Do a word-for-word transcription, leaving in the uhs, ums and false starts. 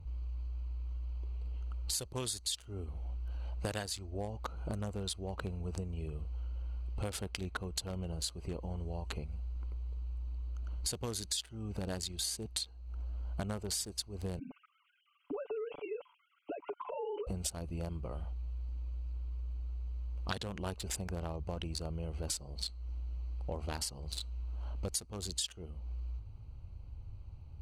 Suppose it's true that as you walk, another is walking within you, perfectly coterminous with your own walking. Suppose it's true that as you sit, another sits within, inside the ember. I don't like to think that our bodies are mere vessels, or vassals, but suppose it's true.